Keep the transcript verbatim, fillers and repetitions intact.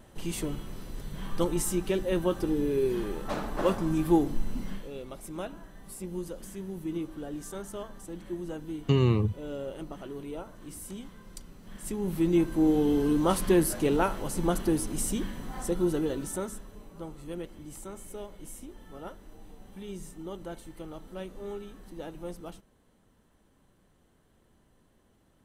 qui chôment. Donc ici, quel est votre, euh, votre niveau euh, maximal? Si vous, si vous venez pour la licence, c'est-à-dire que vous avez mm. euh, un baccalauréat ici. Si vous venez pour le master qui est là, aussi master ici, c'est que vous avez la licence. Donc je vais mettre licence ici, voilà. Please note that you can apply only to the advanced bachelor.